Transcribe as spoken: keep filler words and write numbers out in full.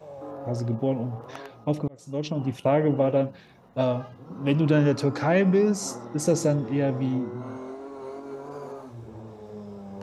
Also geboren und aufgewachsen in Deutschland. Und die Frage war dann, äh, wenn du dann in der Türkei bist, ist das dann eher wie